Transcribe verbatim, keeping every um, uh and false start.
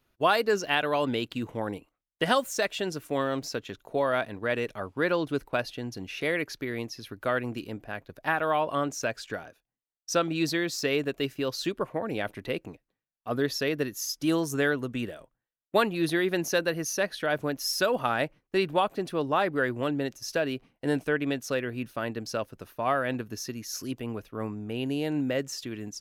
Why does Adderall make you horny? The health sections of forums such as Quora and Reddit are riddled with questions and shared experiences regarding the impact of Adderall on sex drive. Some users say that they feel super horny after taking it. Others say that it steals their libido. One user even said that his sex drive went so high that he'd walked into a library one minute to study, and then thirty minutes later he'd find himself at the far end of the city sleeping with Romanian med students